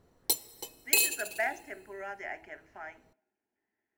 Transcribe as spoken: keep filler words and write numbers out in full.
This is the best tempura that I can find.